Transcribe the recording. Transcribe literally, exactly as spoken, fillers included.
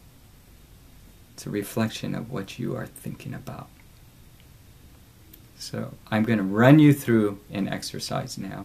It's a reflection of what you are thinking about. So I'm going to run you through an exercise now.